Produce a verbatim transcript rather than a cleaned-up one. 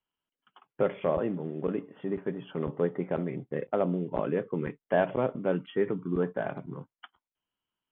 Perciò i mongoli si riferiscono poeticamente alla Mongolia come "terra dal cielo blu eterno".